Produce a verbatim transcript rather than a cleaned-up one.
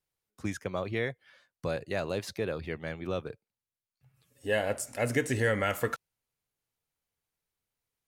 please come out here. But yeah, life's good out here, man. We love it. Yeah, that's that's good to hear, man. For